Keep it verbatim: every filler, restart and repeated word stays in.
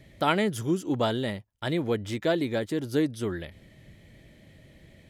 ताणें झूज उबारलें आनी वज्जिका लीगाचेर जैत जोडलें.